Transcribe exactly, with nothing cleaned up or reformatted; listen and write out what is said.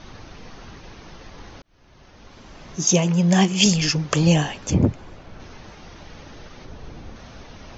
Я ненавижу блять